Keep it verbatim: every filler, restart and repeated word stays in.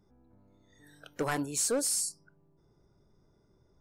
Tuhan Yesus